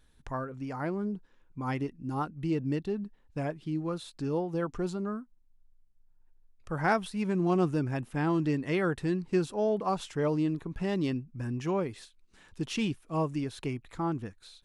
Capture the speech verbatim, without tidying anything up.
part of the island, might it not be admitted that he was still their prisoner? Perhaps even one of them had found in Ayrton his old Australian companion, Ben Joyce, the chief of the escaped convicts.